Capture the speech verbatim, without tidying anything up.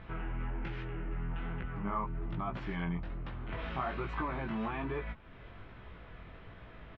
No, not seeing any. All right, let's go ahead and land it.